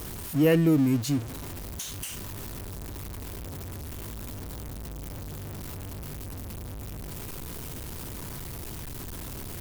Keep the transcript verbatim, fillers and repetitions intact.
yẹ́lò méjì.